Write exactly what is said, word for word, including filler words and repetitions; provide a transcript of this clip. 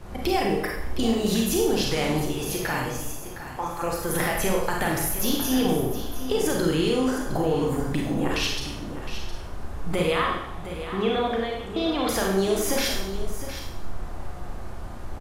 Соперник, и не единожды они пересекались. Он просто захотел отомстить ему и задурил голову бедняжки. Дариан ни на мгновение не усомнился, что